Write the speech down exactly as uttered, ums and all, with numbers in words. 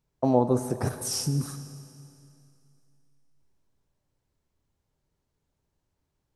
Ama o da sıkıntı şimdi.